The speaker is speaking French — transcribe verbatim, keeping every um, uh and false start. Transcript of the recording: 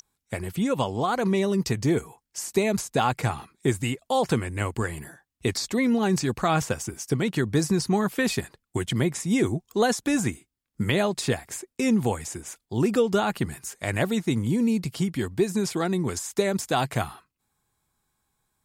And if you have a lot of mailing to do, Stamps dot com is the ultimate no-brainer. It streamlines your processes to make your business more efficient, which makes you less busy. Mail checks, invoices, legal documents, and everything you need to keep your business running with Stamps dot com.